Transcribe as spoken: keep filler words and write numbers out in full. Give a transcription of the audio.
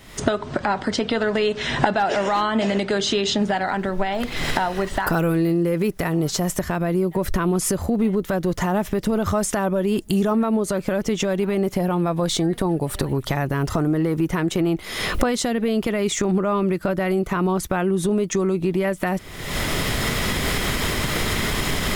کارولین لویت در نشست خبری گفت تماس خوبی بود و دو طرف به طور خاص درباره ایران و مذاکرات جاری بین تهران و واشنگتن گفتگو کردند. خانم لویت همچنین با اشاره به اینکه رئیس جمهور آمریکا در این تماس بر لزوم جلوگیری از دست